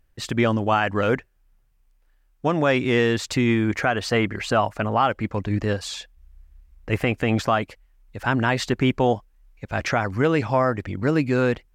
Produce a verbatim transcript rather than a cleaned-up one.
is to be on the wide road. One way is to try to save yourself, and a lot of people do this. They think things like, if I'm nice to people, if I try really hard to be really good,